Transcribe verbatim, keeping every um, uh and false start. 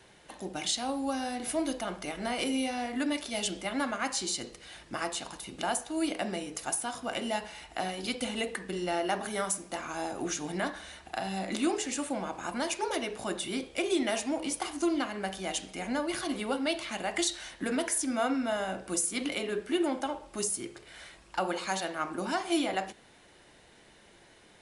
برشا الفون دو تام تاعنا لو ماكياج نتاعنا ما عادش يشد، ما عادش يقعد في بلاصتو، يا اما يتفسخ والا يتهلك باللابغيانس نتاع وجوهنا. اليوم باش نشوفوا مع بعضنا شنو هما لي برودوي اللي نجموا يستحفظوا لنا على الماكياج نتاعنا ويخليوه ما يتحركش لو ماكسيموم بوسيبل اي لو بلو لونطون بوسيبل. اول حاجه نعملوها هي